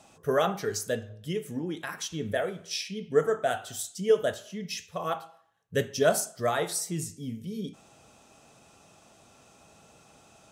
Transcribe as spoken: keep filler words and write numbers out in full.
parameters that give Rui actually a very cheap riverbed to steal that huge pot that just drives his E V.